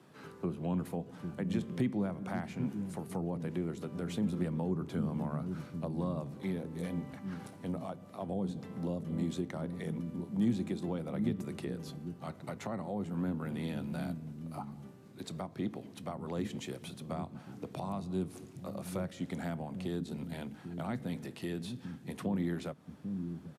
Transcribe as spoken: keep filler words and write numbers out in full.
It was wonderful. I just people have a passion for, for what they do. There's there seems to be a motor to them or a, a love. You know, and and I, I've always loved music. I, and music is the way that I get to the kids. I, I try to always remember in the end that uh, it's about people. It's about relationships. It's about the positive uh, effects you can have on kids. And, and, and I think that kids in twenty years,